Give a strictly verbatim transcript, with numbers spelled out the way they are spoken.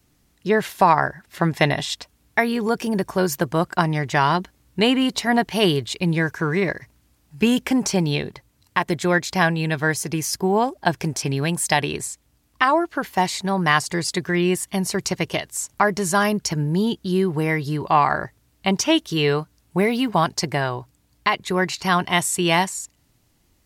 You're far from finished. Are you looking to close the book on your job? Maybe turn a page in your career? Be continued at the Georgetown University School of Continuing Studies. Our professional master's degrees and certificates are designed to meet you where you are and take you where you want to go. At Georgetown S C S,